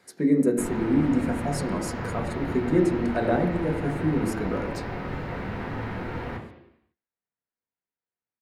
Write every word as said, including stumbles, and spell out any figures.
Zu Beginn setzte Louis die Verfassung außer Kraft und regierte mit alleiniger Verfügungsgewalt.